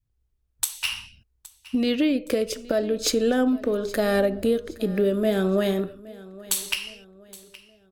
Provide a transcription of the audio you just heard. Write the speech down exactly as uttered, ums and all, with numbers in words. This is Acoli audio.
Niri kec pa lucilam pol kare gik i dwe me angwen.